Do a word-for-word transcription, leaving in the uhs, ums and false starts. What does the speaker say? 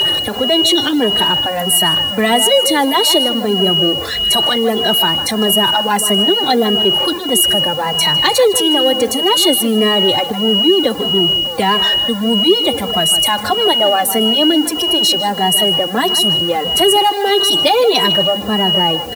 ta kudancin Amurka a Faransa. Brazil ta lashe lambar yabo ta ƙwallon ƙafa ta maza a wasannin Olympic hudu da suka gabata. Argentina wadda ta lashe zinare a dubu biyu da hudu da dubu biyu da takwas ta kammala wasan neman tikitin shiga gasar da maki biyar. Tazaran maki ɗaya ne a gaban Paraguay.